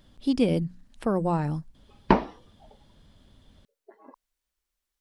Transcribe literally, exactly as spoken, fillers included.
He did, for a while.